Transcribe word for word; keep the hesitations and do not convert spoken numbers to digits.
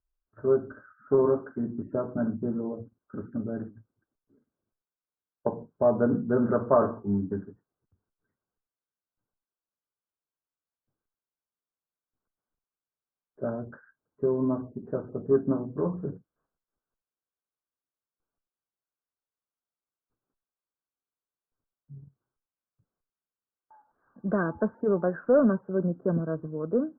кырк, сорок, пятьдесят на неделю в Краснодаре. По, по дендропарку бегать. Так, что у нас сейчас? Ответ на вопросы. Да, спасибо большое. У нас сегодня тема разводы.